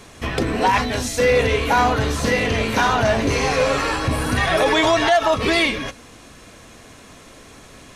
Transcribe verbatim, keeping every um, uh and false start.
Like a city on a city on a hill. And we will never be